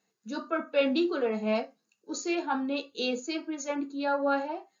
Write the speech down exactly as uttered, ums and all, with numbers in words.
जो परपेंडिकुलर है उसे हमने ए से प्रेजेंट किया हुआ है